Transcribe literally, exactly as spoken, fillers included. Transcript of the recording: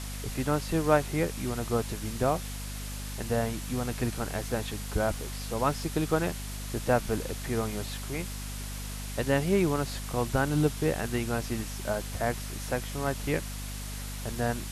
If you don't see it right here, you want to go to Window, and then you want to click on Essential Graphics. So once you click on it, the tab will appear on your screen, and then here you want to scroll down a little bit, and then you're going to see this uh, text section right here, and then